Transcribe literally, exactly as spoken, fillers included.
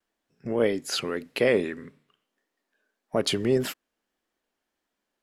Wait through a game? What do you mean?